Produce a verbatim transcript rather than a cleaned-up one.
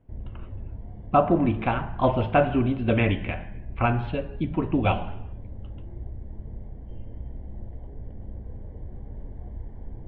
Va publicar als Estats Units d'Amèrica, França i Portugal.